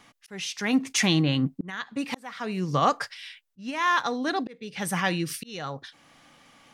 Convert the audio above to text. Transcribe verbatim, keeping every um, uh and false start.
for strength training, not because of how you look. Yeah, a little bit because of how you feel.